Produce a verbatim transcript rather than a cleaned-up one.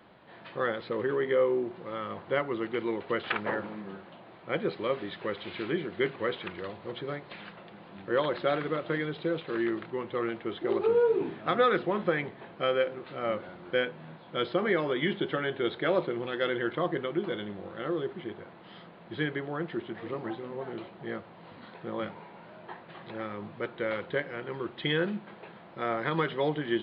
All right, so here we go. Uh, that was a good little question there. I just love these questions here. These are good questions, y'all. Don't you think? Are y'all excited about taking this test, or are you going to turn it into a skeleton? I've noticed one thing uh, that uh, that uh, some of y'all that used to turn into a skeleton when I got in here talking don't do that anymore, and I really appreciate that. You seem to be more interested for some reason. I don't know what it is. Yeah, well, that. Um, but uh, t uh, number ten, uh, how much voltage is